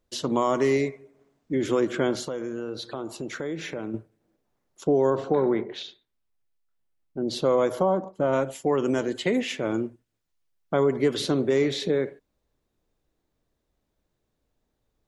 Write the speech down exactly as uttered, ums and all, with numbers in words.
Samadhi, usually translated as concentration, for four weeks. And so I thought that for the meditation, I would give some basic